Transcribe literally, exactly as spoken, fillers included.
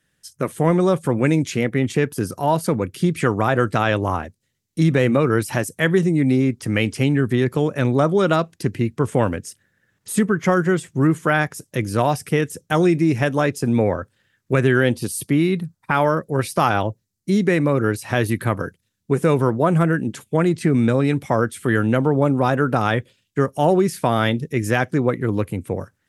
The formula for winning championships is also what keeps your ride or die alive. eBay Motors has everything you need to maintain your vehicle and level it up to peak performance. Superchargers, roof racks, exhaust kits, L E D headlights, and more. Whether you're into speed, power, or style, eBay Motors has you covered. With over one hundred twenty-two million parts for your number one ride or die, you'll always find exactly what you're looking for.